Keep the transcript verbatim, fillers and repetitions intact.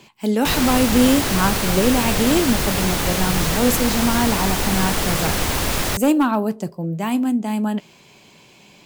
هلو حبايبي، معكم ليلى عقيل مقدمة برنامج هوس الجمال على قناة كازات. زي ما عودتكم دايما دايما